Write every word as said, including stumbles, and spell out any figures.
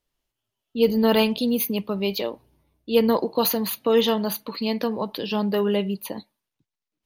Jednoręki nic nie powiedział, jeno ukosem spojrzał na spuchniętą od żądeł lewicę.